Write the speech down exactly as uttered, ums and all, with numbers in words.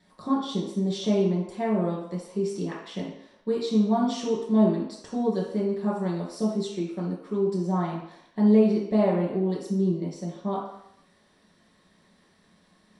conscious in the shame and terror of this hasty action, which in one short moment tore the thin covering of sophistry from the cruel design, and laid it bare in all its meanness and heart